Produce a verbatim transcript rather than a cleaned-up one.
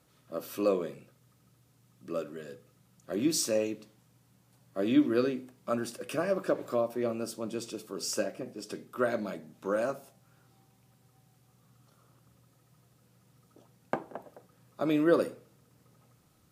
of flowing blood red. Are you saved? Are you really understand? Can I have a cup of coffee on this one just, just for a second, just to grab my breath? I mean, really.